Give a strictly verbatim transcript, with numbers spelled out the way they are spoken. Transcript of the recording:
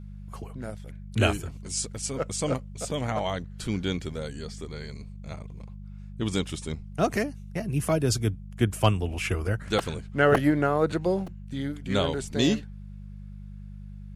clue. Nothing. Nothing. It's, it's, it's, some, somehow I tuned into that yesterday, and I don't know. It was interesting. Okay. Yeah, Nephi does a good, good, fun little show there. Definitely. Now, are you knowledgeable? Do you, do you no, understand? Me?